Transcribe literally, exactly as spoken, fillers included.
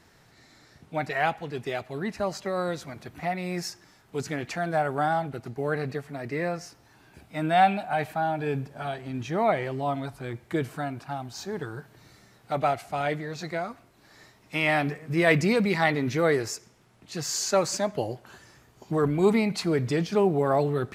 Went to Apple, did the Apple retail stores, went to Penny's, was going to turn that around, but the board had different ideas. And then I founded uh, Enjoy, along with a good friend, Tom Suter, about five years ago. And the idea behind Enjoy is just so simple. We're moving to a digital world where